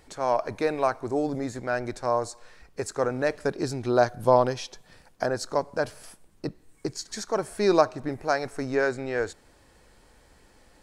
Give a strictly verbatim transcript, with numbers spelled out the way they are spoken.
Guitar, again, like with all the Music Man guitars, it's got a neck that isn't lac varnished, and it's got that, f it, it's just got to feel like you've been playing it for years and years.